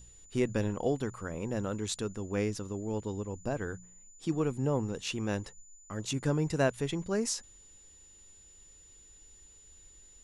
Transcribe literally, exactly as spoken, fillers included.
He had been an older crane and understood the ways of the world a little better. He would have known that she meant, "Aren't you coming to that fishing place?"